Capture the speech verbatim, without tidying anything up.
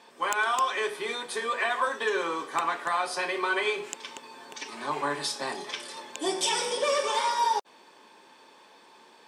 Well, if you two ever do come across any money, you know where to spend it. You can